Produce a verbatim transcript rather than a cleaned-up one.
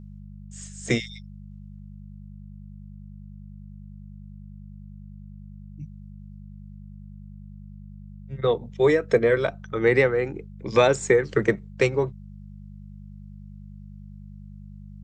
Sí, no, voy a tenerla. Miriam, ven, va a ser porque tengo